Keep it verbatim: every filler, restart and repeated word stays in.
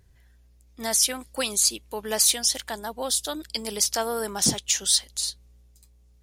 Nació en Quincy, población cercana a Boston, en el estado de Massachusetts.